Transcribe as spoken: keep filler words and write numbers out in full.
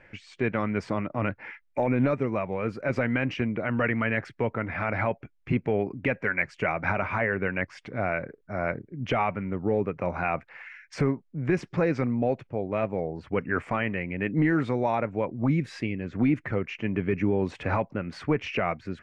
interested on this on on a on another level. As as I mentioned, I'm writing my next book on how to help people get their next job, how to hire their next uh, uh, job and the role that they'll have. So this plays on multiple levels, what you're finding, and it mirrors a lot of what we've seen as we've coached individuals to help them switch jobs as